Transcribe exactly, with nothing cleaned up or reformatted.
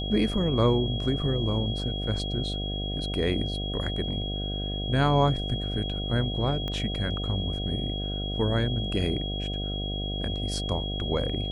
"Leave her alone, leave her alone," said Festus, his gaze blackening. "Now I think of it, I am glad she can't come with me, for I am engaged." And he stalked away.